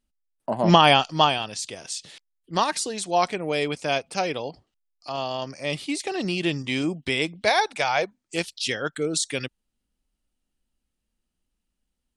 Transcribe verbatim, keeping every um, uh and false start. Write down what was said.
Uh-huh. My my honest guess. Moxley's walking away with that title, um, and he's going to need a new big bad guy if Jericho's going to.